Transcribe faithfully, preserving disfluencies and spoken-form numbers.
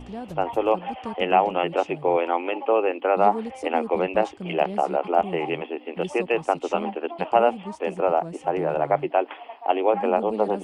Tan solo en la uno hay tráfico en aumento de entrada en Alcobendas y Las Tablas. La C I M seiscientos siete están totalmente despejadas de entrada y salida de la capital, al igual que las rondas de